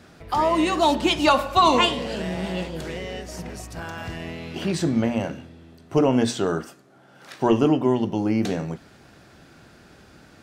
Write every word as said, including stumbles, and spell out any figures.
Oh, you're gonna get your food. Hey. He's a man put on this earth for a little girl to believe in.